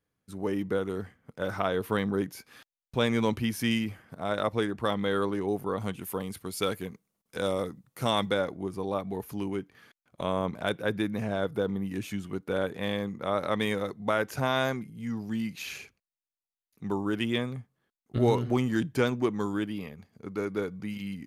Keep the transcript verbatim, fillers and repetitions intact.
is way better at higher frame rates. Playing it on P C, I, I played it primarily over one hundred frames per second. Uh, combat was a lot more fluid. Um, I, I didn't have that many issues with that. And uh, I mean, uh, by the time you reach Meridian, well, mm-hmm. when you're done with Meridian, the the the